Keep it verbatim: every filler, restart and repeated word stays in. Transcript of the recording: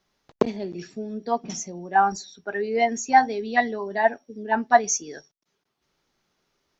Del difunto que aseguraban su supervivencia debían lograr un gran parecido.